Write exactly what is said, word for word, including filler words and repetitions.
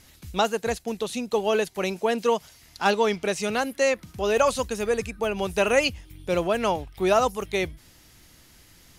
más de tres punto cinco goles por encuentro. Algo impresionante, poderoso que se ve el equipo del Monterrey, pero bueno, cuidado porque